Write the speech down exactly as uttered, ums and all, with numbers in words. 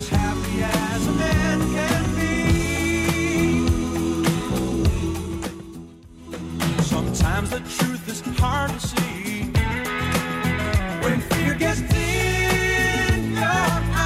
Happy as a man can be. Sometimes the truth is hard to see. When fear gets deep